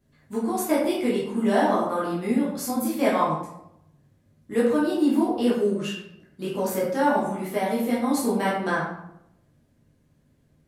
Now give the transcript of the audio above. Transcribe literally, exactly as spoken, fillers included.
Vous constatez que les couleurs dans les murs sont différentes. Le premier niveau est rouge. Les concepteurs ont voulu faire référence au magma.